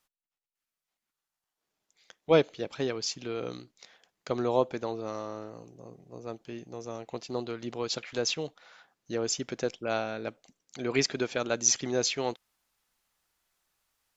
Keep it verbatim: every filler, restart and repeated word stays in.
Ouais, puis après, il y a aussi le, comme l'Europe est dans un, dans, dans un pays, dans un continent de libre circulation, il y a aussi peut-être la, la- le risque de faire de la discrimination.